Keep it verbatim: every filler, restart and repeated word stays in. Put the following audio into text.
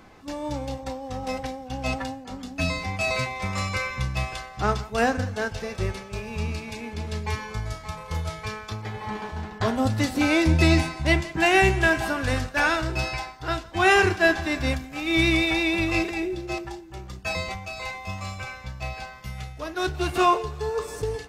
Acuérdate de mí cuando te sientes en plena soledad. Acuérdate de mí cuando tus ojos se